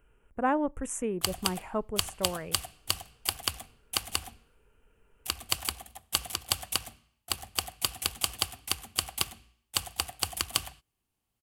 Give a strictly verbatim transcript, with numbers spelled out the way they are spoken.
But I will proceed with my hopeless story.